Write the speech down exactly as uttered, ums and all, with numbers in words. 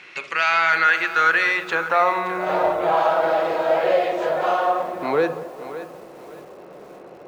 प्राणहितरे च तं मृत्